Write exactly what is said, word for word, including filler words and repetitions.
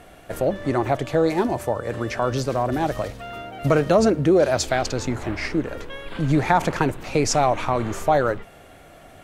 Rifle, you don't have to carry ammo for it. It recharges it automatically. But it doesn't do it as fast as you can shoot it. You have to kind of pace out how you fire it.